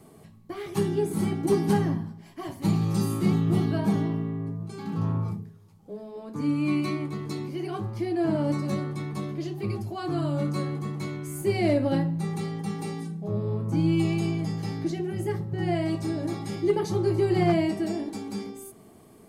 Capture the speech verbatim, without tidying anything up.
Paris et ses boulevards, avec tous ses boulevards. On dit que j'ai des grandes quenottes, que je ne fais que trois notes, c'est vrai. On dit que j'aime les arpètes, les marchands de violettes.